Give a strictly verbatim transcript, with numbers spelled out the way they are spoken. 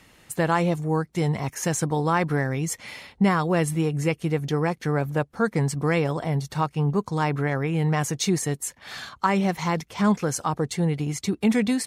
that I have worked in accessible libraries, now as the executive director of the Perkins Braille and Talking Book Library in Massachusetts, I have had countless opportunities to introduce